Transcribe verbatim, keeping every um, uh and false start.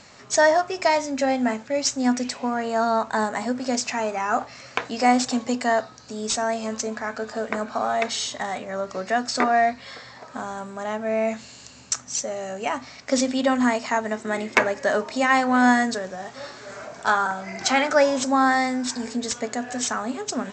So I hope you guys enjoyed my first nail tutorial. Um, I hope you guys try it out. You guys can pick up the Sally Hansen Crackle Coat nail polish at your local drugstore, um, whatever. So yeah, because if you don't like have enough money for like the O P I ones or the um, China Glaze ones, you can just pick up the Sally Hansen one.